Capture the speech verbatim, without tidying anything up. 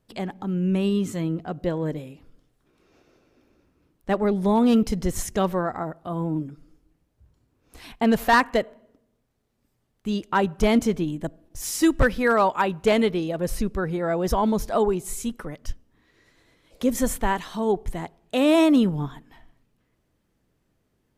and amazing ability, that we're longing to discover our own. And the fact that the identity, the superhero identity of a superhero is almost always secret, gives us that hope that anyone